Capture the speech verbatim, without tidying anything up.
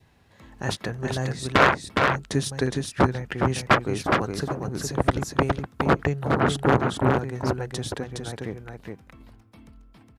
Aston Villa is Manchester United is focused once again on simply paying fourteen who scored a goal against Manchester United.